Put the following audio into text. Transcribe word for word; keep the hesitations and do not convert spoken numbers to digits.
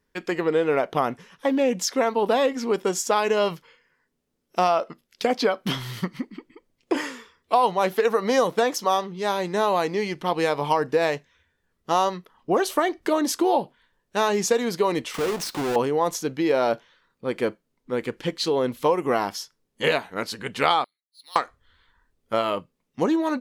Think of an internet pun. I made scrambled eggs with a side of uh, ketchup. Oh, my favorite meal. Thanks, Mom. Yeah, I know. I knew you'd probably have a hard day. Um, where's Frank going to school? Uh, he said he was going to trade school. He wants to be a, like a, like a pixel in photographs. Yeah, that's a good job. Smart. Uh, what do you want to